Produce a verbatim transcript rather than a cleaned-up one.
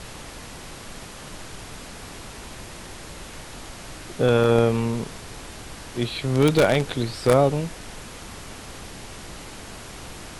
Ähm, ich würde eigentlich sagen,